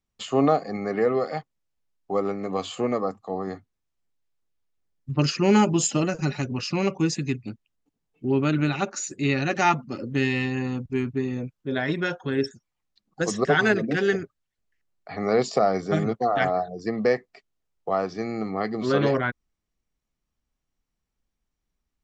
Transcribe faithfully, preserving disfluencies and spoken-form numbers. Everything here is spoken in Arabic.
برشلونة ان الريال واقع ولا ان برشلونة بقت قوية؟ برشلونة، بص أقول لك على حاجة، برشلونة كويسة جدا، وبل بالعكس هي راجعة ب... ب... ب... ب... بلعيبة كويسة. خد بس بالك، تعالى احنا لسه نتكلم. احنا لسه عايزين لنا، فاهم يعني. عايزين باك، وعايزين مهاجم الله صريح. ينور عليك.